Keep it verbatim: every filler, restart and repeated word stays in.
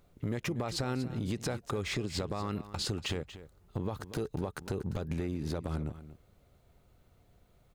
مےٚ چھُ باسان ییٖژاہ کٲشِر زبان اصل چھےٚ وقتہٕ وقتہٕ بدلے زبانہٕ